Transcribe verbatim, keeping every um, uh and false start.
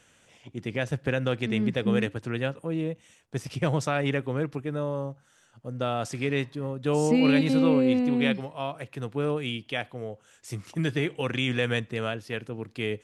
Y te quedas esperando a que te invite a comer. Ujú. Después tú lo llamas, oye, pensé que íbamos a ir a comer, ¿por qué no? Onda, si quieres, yo, yo organizo todo. Y el tipo queda Sí, como, ah, es que no puedo. Y quedas como sintiéndote horriblemente mal, ¿cierto? Porque